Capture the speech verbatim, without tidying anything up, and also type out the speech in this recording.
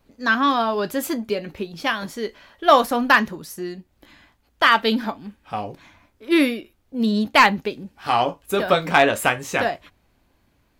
然后我这次点的品项是肉松蛋吐司、大冰红、好芋泥蛋饼。好，这分开了三项。对，